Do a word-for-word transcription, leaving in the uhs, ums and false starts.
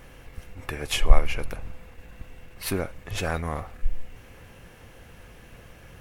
对勿起，我也勿晓得。算了，谢谢侬啊。